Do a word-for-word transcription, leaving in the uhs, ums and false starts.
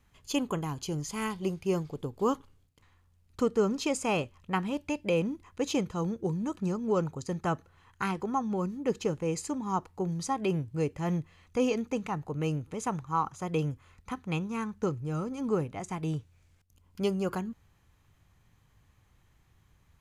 trên quần đảo Trường Sa linh thiêng của Tổ quốc. Thủ tướng chia sẻ, năm hết Tết đến, với truyền thống uống nước nhớ nguồn của dân tộc, ai cũng mong muốn được trở về sum họp cùng gia đình, người thân, thể hiện tình cảm của mình với dòng họ, gia đình, thắp nén nhang tưởng nhớ những người đã ra đi. Nhưng nhiều cán